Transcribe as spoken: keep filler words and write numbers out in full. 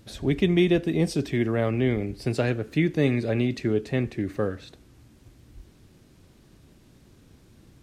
So we can meet at the Institute around noon, since I have a few things I need to attend to first.